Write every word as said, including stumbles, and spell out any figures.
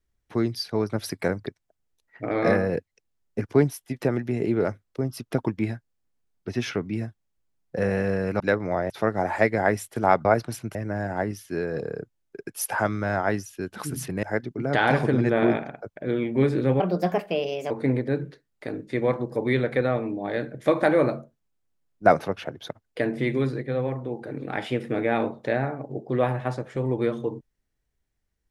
بوينتس هو نفس الكلام كده. اه. آه البوينتس دي بتعمل بيها ايه بقى؟ البوينتس دي بتاكل بيها، بتشرب بيها. آه لو لعبة معينة، تتفرج على حاجة، عايز تلعب، عايز مثلا هنا، عايز آه تستحمى، عايز تغسل سنان، الحاجات دي كلها انت عارف بتاخد من ال- البوينت. الجزء ده برضه اتذكر في ذا ووكينج ديد، كان في برضه قبيلة كده معينة، اتفرجت عليه ولا لأ؟ لا، ما اتفرجش عليه بصراحة. كان في جزء كده برضه كان عايشين في مجاعة وبتاع، وكل واحد حسب شغله بياخد